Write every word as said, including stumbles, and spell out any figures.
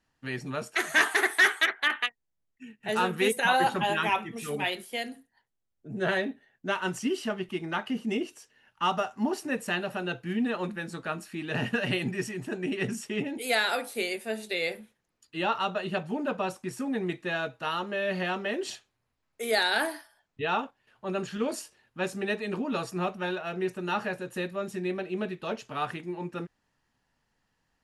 gewesen, was? Also am bist Weg habe ich schon ein Rampenschweinchen? Nein, na an sich habe ich gegen nackig nichts, aber muss nicht sein auf einer Bühne und wenn so ganz viele Handys in der Nähe sind. Ja, okay, verstehe. Ja, aber ich habe wunderbar gesungen mit der Dame, Herr Mensch. Ja, Ja, und am Schluss, weil es mich nicht in Ruhe lassen hat, weil äh, mir ist danach erst erzählt worden, sie nehmen immer die deutschsprachigen und dann